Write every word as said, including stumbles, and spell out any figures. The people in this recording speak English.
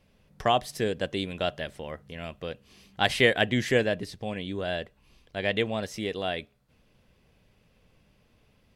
props to that they even got that far, you know. But I share, I do share that disappointment you had. Like, I did want to see it like